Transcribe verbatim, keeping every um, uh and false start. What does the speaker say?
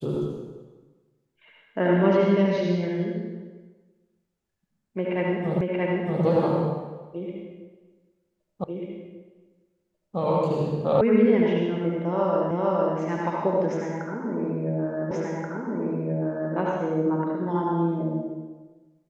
Euh, moi, j'ai fait ingénierie mécanique, Ah, mécanique, ah, d'accord. oui, oui. Ah, ok. Ah, Oui, oui, ingénieur d'État, euh, là, euh, c'est un parcours de cinq ans et, euh, cinq ans et euh, là, c'est ma première année